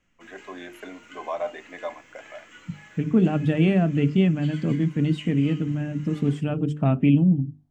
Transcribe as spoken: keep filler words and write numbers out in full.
मुझे तो ये फिल्म दोबारा देखने का मन कर रहा है। बिल्कुल, आप जाइए, आप देखिए, मैंने तो अभी फिनिश करी है, तो मैं तो सोच रहा कुछ खा पी लूँ।